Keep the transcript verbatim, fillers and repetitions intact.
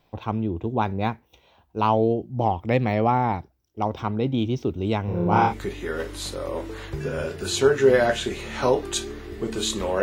เราทำอยู่ทุกวันเนี้ยเราบอกได้ไหมว่าเราทำได้ดีที่สุดหรือยังหรือว่า I could hear it so the the surgery actually helped with the snoring